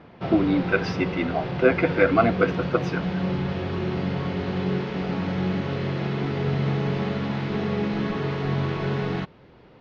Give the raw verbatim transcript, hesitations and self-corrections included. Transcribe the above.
un Intercity notte che fermano in questa stazione.